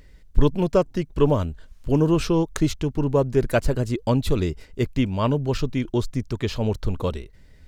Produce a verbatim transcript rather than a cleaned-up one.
প্রত্নতাত্ত্বিক প্রমাণ পনেরোশো খ্রিস্টপূর্বাব্দের কাছাকাছি অঞ্চলে একটি মানব বসতির অস্তিত্বকে সমর্থন করে।